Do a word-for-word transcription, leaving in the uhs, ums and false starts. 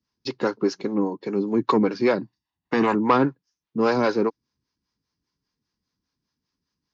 música, pues que no, que no es muy comercial, pero el man no deja de ser